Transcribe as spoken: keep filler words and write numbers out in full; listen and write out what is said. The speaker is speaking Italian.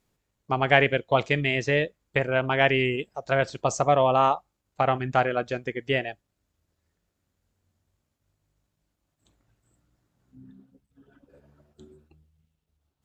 ma magari per qualche mese, per magari attraverso il passaparola far aumentare la gente che viene.